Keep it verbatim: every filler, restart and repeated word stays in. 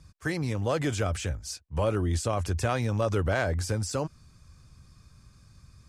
premium luggage options, buttery soft Italian leather bags, and so